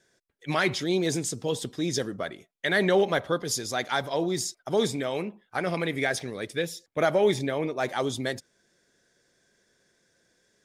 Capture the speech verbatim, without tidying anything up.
my dream isn't supposed to please everybody. And I know what my purpose is. Like I've always, I've always known, I don't know how many of you guys can relate to this, but I've always known that like I was meant to